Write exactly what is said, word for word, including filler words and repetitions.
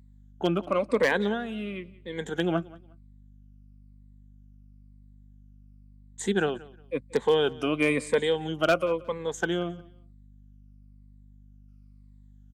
Conduzco un auto real nomás y, y me entretengo más. Sí, pero este juego de dudo que salió muy barato cuando salió.